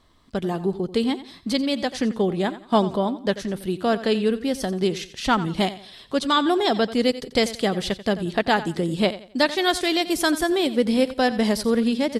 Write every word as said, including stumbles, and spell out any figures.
पर लागू होते हैं, जिनमें दक्षिण कोरिया, हांगकांग, दक्षिण अफ्रीका और कई यूरोपीय संघ देश शामिल हैं। कुछ मामलों में अब अतिरिक्त टेस्ट की आवश्यकता भी हटा दी गई है। दक्षिण ऑस्ट्रेलिया की संसद में एक विधेयक पर बहस हो रही है